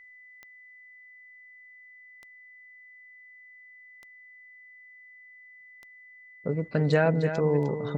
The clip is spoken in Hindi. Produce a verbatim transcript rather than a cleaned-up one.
क्योंकि पंजाब में तो